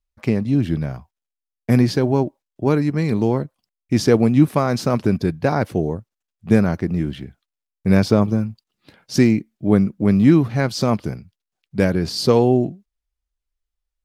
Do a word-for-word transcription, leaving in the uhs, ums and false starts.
I can't use you now. And he said, well, what do you mean, Lord? He said, when you find something to die for, then I can use you. Isn't that something? See, when when you have something that is so